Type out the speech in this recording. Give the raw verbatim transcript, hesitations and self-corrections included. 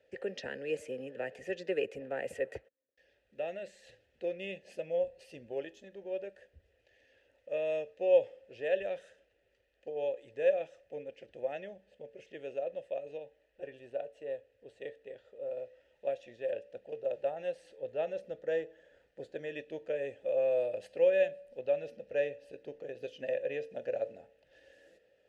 končan v jeseni dva tisoč devetindvajset. Danes to ni samo simbolični dogodek. Po željah, po idejah, po načrtovanju smo prišli v zadnjo fazo realizacije vseh teh vaših želj. Tako da danes, od danes naprej boste imeli tukaj stroje, od danes naprej se tukaj začne resna gradnja.